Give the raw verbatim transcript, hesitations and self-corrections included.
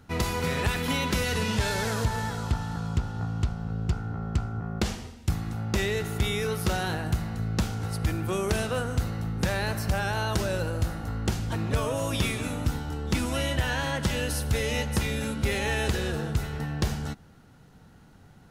and I can't get enough. It feels like it's been forever, that's how well I know you. You and I just fit together.